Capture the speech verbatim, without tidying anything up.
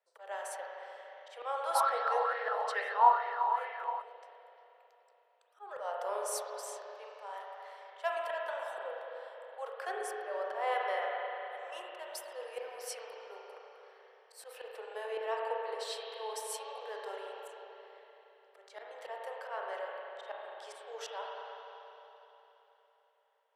Supărasem și m-am dus cu gândul la ceva mai plăcut. Am luat-o în sus, prin parc, și am intrat în hol. Urcând spre odaia mea, în minte îmi stăruia un singur lucru. Sufletul meu era copleșit de o singură dorință. După ce am intrat în cameră și am închis ușa,